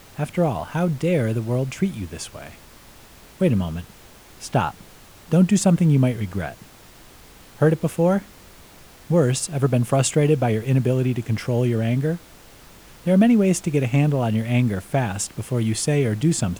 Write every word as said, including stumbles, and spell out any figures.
After all, how dare the world treat you this way? Wait a moment. Stop. Don't do something you might regret. Heard it before? Worse, ever been frustrated by your inability to control your anger? There are many ways to get a handle on your anger fast before you say or do something